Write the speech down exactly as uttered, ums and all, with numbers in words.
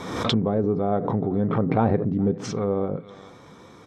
Art und Weise da konkurrieren können. Klar hätten die mit äh,